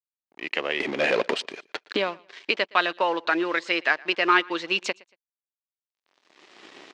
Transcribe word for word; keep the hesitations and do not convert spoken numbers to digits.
ikävä ihminen helposti. Että. Joo, itse paljon koulutan juuri siitä, että miten aikuiset itse